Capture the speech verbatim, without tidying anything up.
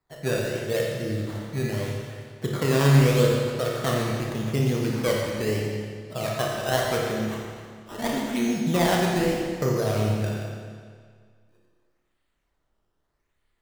that, that the, you know, the colonialists are coming to continually subjugate uh, Africans. How did you navigate around that?